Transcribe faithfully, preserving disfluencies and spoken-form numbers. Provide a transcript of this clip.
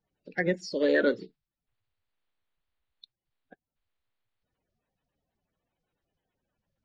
الحاجات الصغيرة دي.